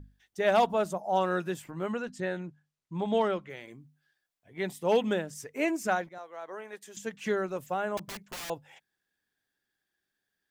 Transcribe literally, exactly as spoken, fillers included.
to help us honor this Remember the ten Memorial Game against Ole Miss inside Gallagher Arena to secure the final Big twelve